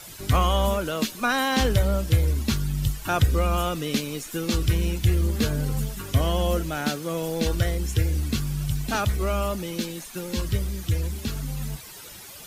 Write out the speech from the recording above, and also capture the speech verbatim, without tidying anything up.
All of my loving I promise to give you, girl. All my romancing I promise to give you.